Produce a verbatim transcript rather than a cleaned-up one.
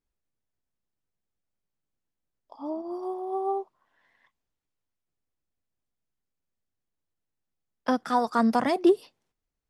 Oh, eh, kalau kantornya di?